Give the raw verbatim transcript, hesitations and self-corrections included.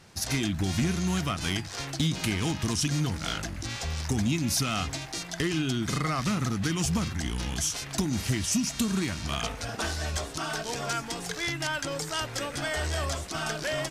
Que el gobierno evade y que otros ignoran. Comienza El Radar de los Barrios con Jesús Torrealba. Pongamos fin a los atropellos.